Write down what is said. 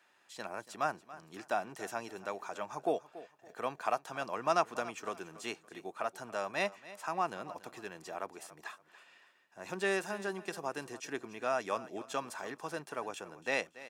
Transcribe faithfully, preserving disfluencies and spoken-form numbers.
진 않았지만 음, 일단 대상이 된다고 가정하고, 그럼 갈아타면 얼마나 부담이 줄어드는지, 그리고 갈아탄 다음에 상환은 어떻게 되는지 알아보겠습니다. 현재 사연자님께서 받은 대출의 금리가 연 오 점 사일 퍼센트라고 하셨는데,